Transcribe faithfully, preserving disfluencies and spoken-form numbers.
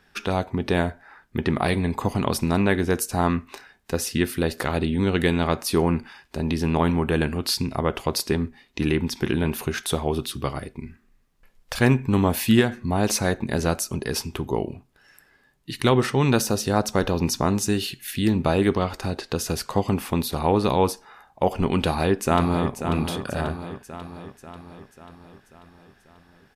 stark mit der mit dem eigenen Kochen auseinandergesetzt haben, dass hier vielleicht gerade jüngere Generationen dann diese neuen Modelle nutzen, aber trotzdem die Lebensmittel dann frisch zu Hause zubereiten. Trend Nummer vier, Mahlzeitenersatz und Essen to go. Ich glaube schon, dass das Jahr zwanzig zwanzig vielen beigebracht hat, dass das Kochen von zu Hause aus auch eine unterhaltsame und äh,